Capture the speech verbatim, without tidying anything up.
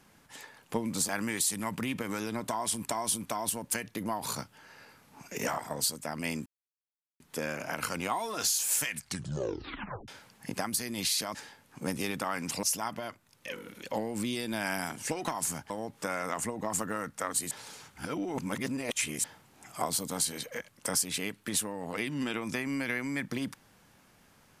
Bundesheer müsse noch bleiben, weil er noch das und das und das fertig machen will. Ja, also der meint, äh, er könne alles fertig machen. In dem Sinne ist ja, wenn ihr da in das Leben auch wie in einem Flughafen, dort, äh, an den Flughafen geht, das ist, oh, man geht nicht schießen. Also das ist, das ist etwas, was immer und immer, immer bleibt.